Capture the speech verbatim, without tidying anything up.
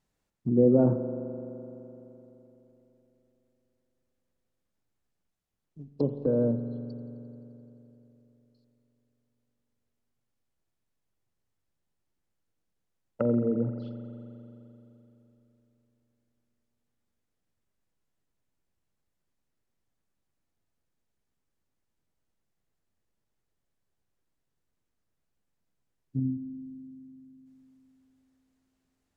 ليه بقى؟ بص، حلو ده.